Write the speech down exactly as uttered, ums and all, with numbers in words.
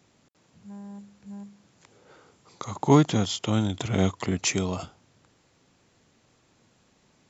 какой ты отстойный трек включила